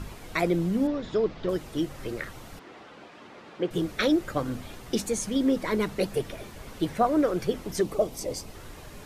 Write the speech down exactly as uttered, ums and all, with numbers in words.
einem nur so durch die Finger. Mit dem Einkommen ist es wie mit einer Bettdecke, die vorne und hinten zu kurz ist.